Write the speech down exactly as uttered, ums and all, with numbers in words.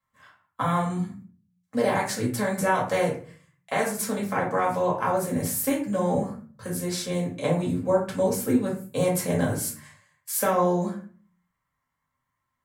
Um, but it actually turns out that as a twenty-five Bravo, I was in a signal position and we worked mostly with antennas. So